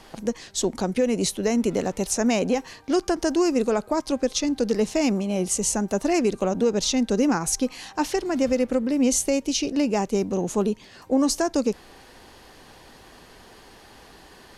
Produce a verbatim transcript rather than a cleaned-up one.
Su un campione di studenti della terza media, l'ottantadue virgola quattro per cento delle femmine e il sessantatré virgola due per cento dei maschi afferma di avere problemi estetici legati ai brufoli. Uno stato che